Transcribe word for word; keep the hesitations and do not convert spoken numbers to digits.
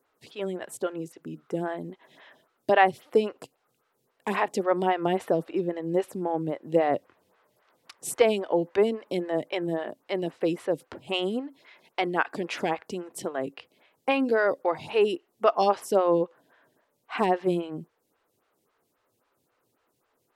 healing that still needs to be done. But I think I have to remind myself, even in this moment, that staying open in the in the in the face of pain and not contracting to like anger or hate, but also having